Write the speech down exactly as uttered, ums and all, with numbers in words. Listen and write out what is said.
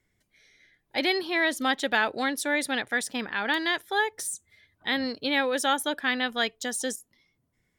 I didn't hear as much about Warren Stories when it first came out on Netflix. And, you know, it was also kind of like just as